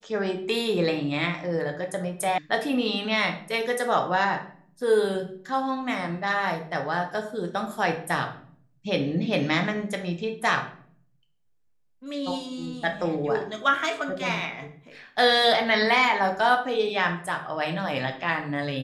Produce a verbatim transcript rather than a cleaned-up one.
security อะไรอย่างเงี้ยเออแล้วก็จะไม่แจ้งแล้วทีนี้เนี่ยเจ๊ก็จะบอกว่าคือเข้าห้องน้ำได้แต่ว่าก็คือต้องคอยจับเห็นเห็นไหมมันจะมีที่จับมีตรงประตูเห็นอยู่อ่ะนึกว่าให้คนแก่เอออันนั้นแหละเราก็พยายามจับเอาไว้หน่อยละกันอะไร